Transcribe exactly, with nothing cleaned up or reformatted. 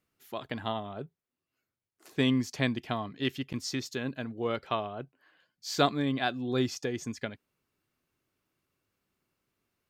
fucking hard, things tend to come. If you're consistent and work hard, something at least decent's going to